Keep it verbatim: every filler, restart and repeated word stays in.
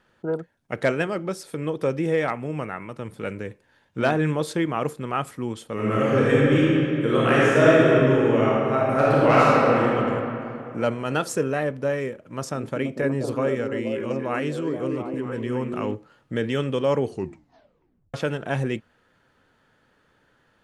غير. اكلمك بس في النقطه دي، هي عموما عامه في الانديه، مم. الاهلي المصري معروف انه معاه فلوس، فلما يروح للانبي يقول له انا عايز ده، يقول له ه- هاته ب عشرة مليون دولار. لما نفس اللاعب ده ي- مثلا فريق تاني صغير يقول له عايزه، يقول له اتنين مليون او مليون دولار وخده، عشان الاهلي